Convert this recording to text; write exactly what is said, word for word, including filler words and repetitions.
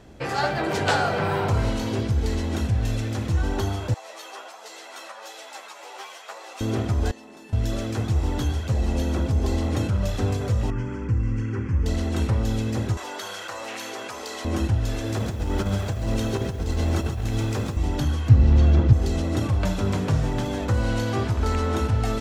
Welcome to Lowe's.